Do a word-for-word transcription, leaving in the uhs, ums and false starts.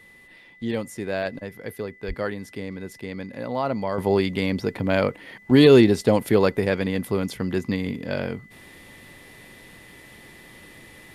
you don't see that. And I, I feel like the Guardians game and this game and, and a lot of Marvel-y games that come out really just don't feel like they have any influence from Disney. Uh,